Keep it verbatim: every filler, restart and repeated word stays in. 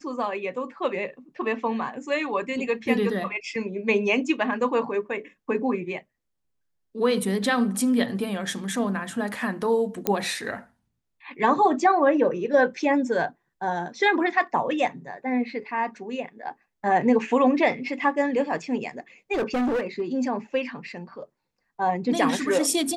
塑造也都特别特别丰满，所以我对那个片子就特别痴迷，每年基本上都会回馈回顾一遍。我也觉得这样的经典的电影什么时候拿出来看都不过时。然后姜文有一个片子，呃，虽然不是他导演的，但是是他主演的，呃，那个《芙蓉镇》是他跟刘晓庆演的那个片子，我也是印象非常深刻。嗯、呃，就讲的是那个是不是谢晋